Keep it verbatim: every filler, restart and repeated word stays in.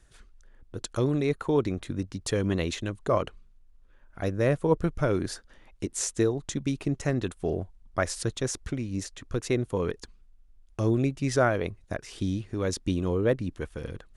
but only according to the determination of God. I therefore propose it still to be contended for by such as please to put in for it, only desiring that he who has been already preferred